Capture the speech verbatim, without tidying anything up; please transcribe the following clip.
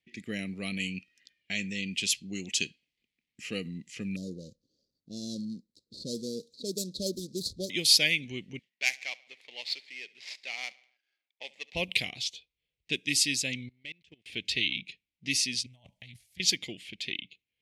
the ground running and then just wilted from from nowhere. Um, so the so then Toby, this what you're saying would, would back up the philosophy at the start of the podcast, that this is a mental fatigue. This is not a physical fatigue.